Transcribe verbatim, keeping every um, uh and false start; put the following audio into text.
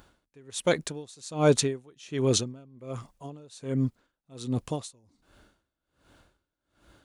The respectable society of which he was a member honours him as an apostle.